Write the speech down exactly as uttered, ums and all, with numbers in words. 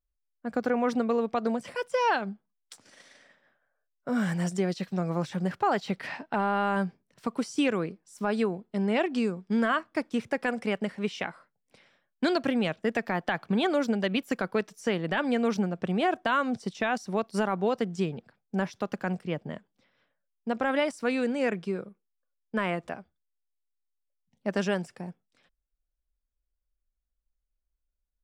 о которой можно было бы подумать. Хотя... Ой, у нас, девочек, много волшебных палочек. А, фокусируй свою энергию на каких-то конкретных вещах. Ну, например, ты такая, так, мне нужно добиться какой-то цели, да, мне нужно, например, там сейчас вот заработать денег на что-то конкретное. Направляй свою энергию на это. Это женское.